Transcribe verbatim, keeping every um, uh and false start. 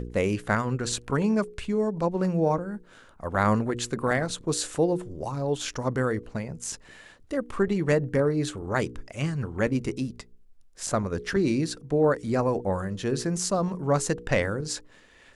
They found a spring of pure bubbling water, around which the grass was full of wild strawberry plants, their pretty red berries ripe and ready to eat. Some of the trees bore yellow oranges and some russet pears.